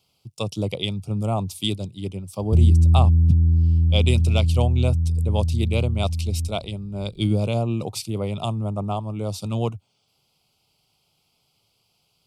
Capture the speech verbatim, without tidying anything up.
att lägga in prenumerantfeeden i din favoritapp. Det är inte det där krånglet det var tidigare med att klistra in U R L och skriva in användarnamn och lösenord.